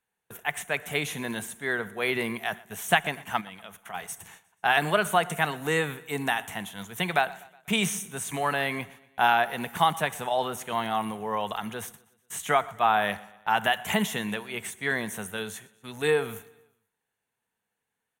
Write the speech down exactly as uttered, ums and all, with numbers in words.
with expectation and a spirit of waiting at the second coming of Christ, uh, and what it's like to kind of live in that tension. As we think about peace this morning, uh, in the context of all this going on in the world, I'm just struck by uh, that tension that we experience as those who live